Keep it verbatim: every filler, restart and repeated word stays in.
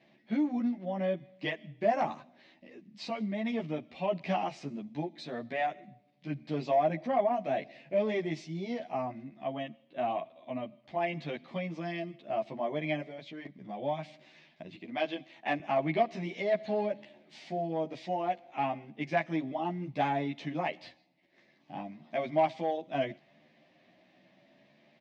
Who wouldn't want to get better? So many of the podcasts and the books are about the desire to grow, aren't they? Earlier this year, um, I went uh, on a plane to Queensland uh, for my wedding anniversary with my wife, as you can imagine. And uh, we got to the airport for the flight um, exactly one day too late. Um, that was my fault. Uh,